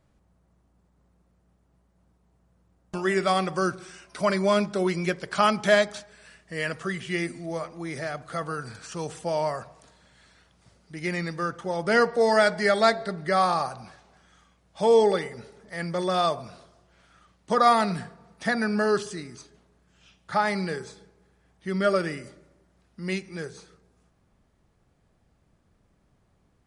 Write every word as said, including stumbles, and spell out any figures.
Read it on to verse twenty-one so we can get the context and appreciate what we have covered so far. Beginning in verse twelve. Therefore, as the elect of God, holy and beloved, put on tender mercies, kindness, humility, meekness,